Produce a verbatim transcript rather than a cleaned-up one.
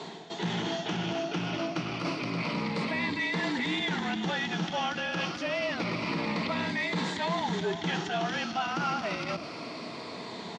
Standing here and waiting for the chance, finding songs that gets are in my hand.